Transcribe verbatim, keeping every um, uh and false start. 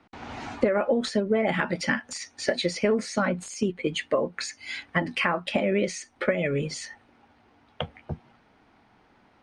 There are also rare habitats such as hillside seepage bogs and calcareous prairies.